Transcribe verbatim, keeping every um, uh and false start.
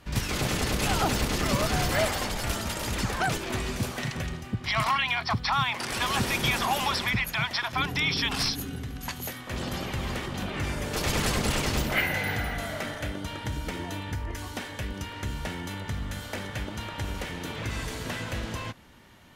You're running out of time. The lifting gear's almost made it down to the foundations.